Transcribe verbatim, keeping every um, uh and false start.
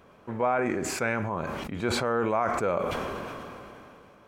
Everybody, it's Sam Hunt. You just heard Locked Up.